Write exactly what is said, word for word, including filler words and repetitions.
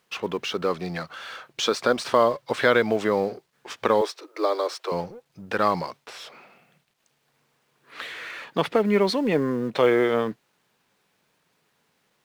doszło do przedawnienia przestępstwa. Ofiary mówią wprost, dla nas to dramat. No w pełni rozumiem to